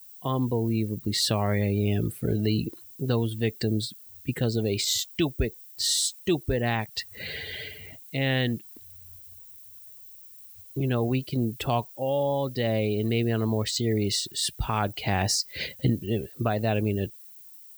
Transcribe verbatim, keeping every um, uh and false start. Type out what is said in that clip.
unbelievably sorry I am for the those victims because of a stupid, stupid act. And, you know, we can talk all day and maybe on a more serious podcast. And by that, I mean a